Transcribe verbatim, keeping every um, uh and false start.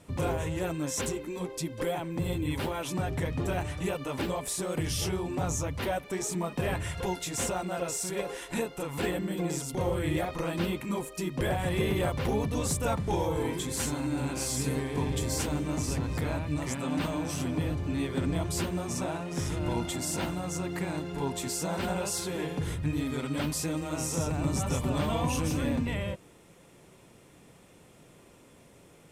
Да, я настигну тебя, мне не важно когда. Я давно все решил на закат, и смотря полчаса на рассвет, это время не сбой. Я проникну в тебя, и я буду с тобой. Полчаса на рассвет, полчаса на закат. Нас давно уже нет, не вернемся назад. Полчаса на закат, полчаса на рассвет. Не вернемся назад, нас давно уже нет.